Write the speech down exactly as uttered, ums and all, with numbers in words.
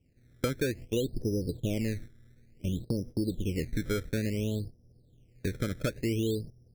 Don't go slow because of the camera, and you can't see it because there's people standing around. It's gonna cut through here,